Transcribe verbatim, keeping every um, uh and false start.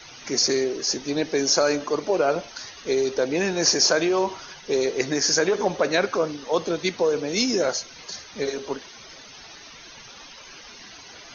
que se, se tiene pensada incorporar, eh, también es necesario, eh, es necesario acompañar con otro tipo de medidas, eh, porque